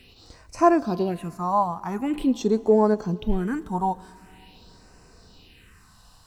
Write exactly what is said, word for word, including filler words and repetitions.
차를 가져가셔서 알곤킨 주립공원을 관통하는 도로